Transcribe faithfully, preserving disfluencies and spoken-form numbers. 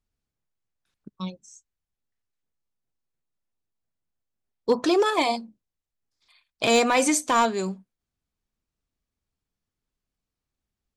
Mas o clima é, é mais estável.